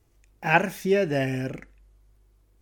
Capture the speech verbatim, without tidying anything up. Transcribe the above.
Ar Fiader